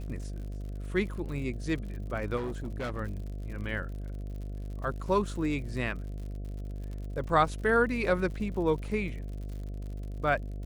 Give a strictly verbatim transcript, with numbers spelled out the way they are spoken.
weaknesses frequently exhibited by those who govern in America are closely examined, the prosperity of the people occasions, but